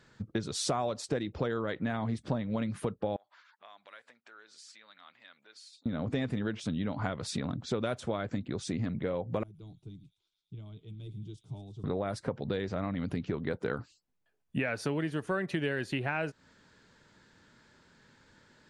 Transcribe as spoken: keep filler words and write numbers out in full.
is a solid, steady player right now. He's playing winning football. Um, but I think there is a ceiling on him. This, you know, with Anthony Richardson, you don't have a ceiling. So that's why I think you'll see him go. But I don't think, you know, in making just calls over the last couple of days, I don't even think he'll get there. Yeah. So what he's referring to there is he has